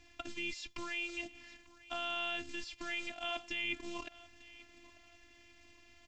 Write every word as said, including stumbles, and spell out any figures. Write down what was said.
The spring, uh, the spring update will